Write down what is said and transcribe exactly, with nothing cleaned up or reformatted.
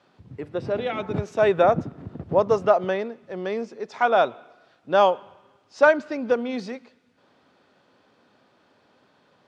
If the Sharia didn't say that, what does that mean? It means it's halal. Now, same thing, the music.